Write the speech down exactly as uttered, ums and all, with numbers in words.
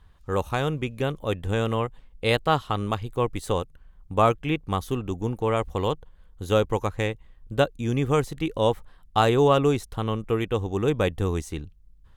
ৰসায়ন বিজ্ঞান অধ্যয়নৰ এটা ষান্মাসিকৰ পিছত বাৰ্কলেত মাচুল দুগুণ কৰাৰ ফলত জয়প্ৰকাশে দ্য ইউনিভাৰ্চিটি অৱ আইঅ'ৱালৈ স্থানান্তৰিত হ'বলৈ বাধ্য হৈছিল।